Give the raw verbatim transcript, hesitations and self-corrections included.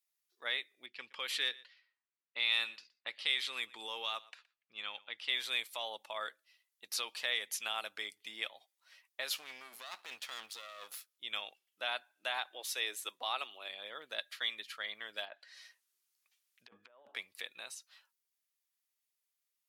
right? We can push it and occasionally blow up, you know, occasionally fall apart. It's okay. It's not a big deal. As we move up in terms of, you know, that that we'll say is the bottom layer, that train to trainer, that developing fitness.